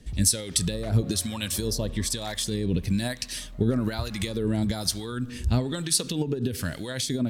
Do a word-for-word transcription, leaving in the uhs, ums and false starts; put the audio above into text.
And so today, I hope this morning feels like you're still actually able to connect. We're going to rally together around God's word. Uh, we're going to do something a little bit different. We're actually going